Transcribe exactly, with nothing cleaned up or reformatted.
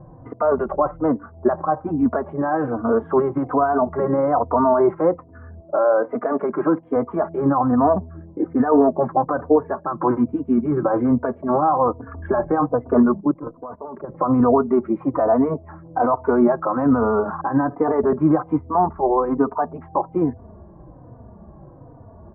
l'espace de trois semaines. La pratique du patinage euh, sur les étoiles, en plein air, pendant les fêtes, euh, c'est quand même quelque chose qui attire énormément. Et c'est là où on comprend pas trop certains politiques qui disent bah, j'ai une patinoire, euh, je la ferme parce qu'elle me coûte trois cents ou quatre cent mille euros de déficit à l'année, alors qu'il y a quand même euh, un intérêt de divertissement pour, et de pratique sportive.